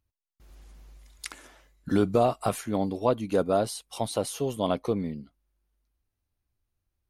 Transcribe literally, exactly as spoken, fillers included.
Le Bas, affluent droit du Gabas, prend sa source dans la commune.